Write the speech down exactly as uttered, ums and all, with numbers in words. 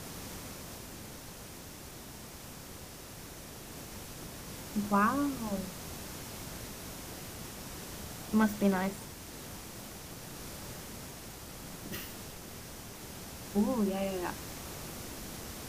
Wow. Must be nice. Ooh, yeah, yeah, yeah.